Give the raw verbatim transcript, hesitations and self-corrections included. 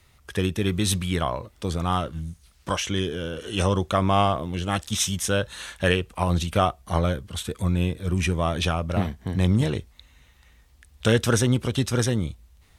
který ty ryby sbíral. To znamená, prošly jeho rukama možná tisíce ryb a on říká, ale prostě oni růžová žábra hmm, hmm. neměli. To je tvrzení proti tvrzení.